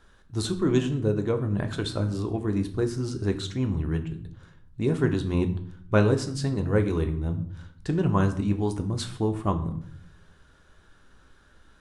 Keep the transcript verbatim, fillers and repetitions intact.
The supervision that the government exercises over these places is extremely rigid. The effort is made, by licensing and regulating them, to minimize the evils that must flow from them.